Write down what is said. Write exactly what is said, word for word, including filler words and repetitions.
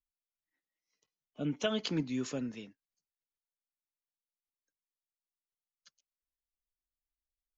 Anta i kem-id-yufan din?